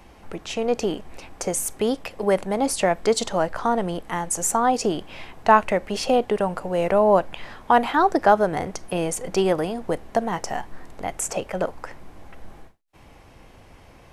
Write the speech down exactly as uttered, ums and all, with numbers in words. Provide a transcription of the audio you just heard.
opportunity to speak with Minister of Digital Economy and Society, Doctor Pishet Dudongkawerod, on how the government is dealing with the matter. Let's take a look.